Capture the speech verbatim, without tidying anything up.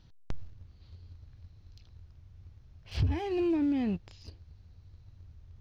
файный момент